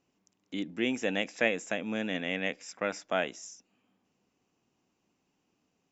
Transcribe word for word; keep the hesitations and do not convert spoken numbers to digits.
it brings an extra excitement and an extra spice